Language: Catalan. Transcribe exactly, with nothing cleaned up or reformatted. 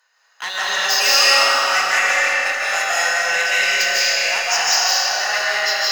En la